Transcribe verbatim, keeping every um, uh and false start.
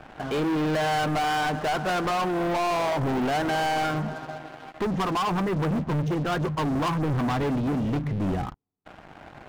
इल्ला मा कतबल्लाहु लना, तुम फरमाओ हमें वही पहुंचेगा जो अल्लाह ने हमारे लिए लिख दिया।